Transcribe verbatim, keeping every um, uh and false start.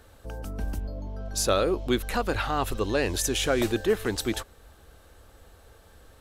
So we've covered half of the lens to show you the difference between